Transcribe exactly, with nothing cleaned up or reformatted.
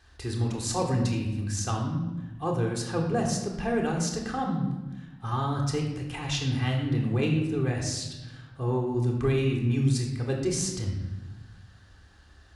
'Tis mortal sovereignty, think some, others how blessed the paradise to come. Ah, take the cash in hand and wave the rest. Oh, the brave music of a distant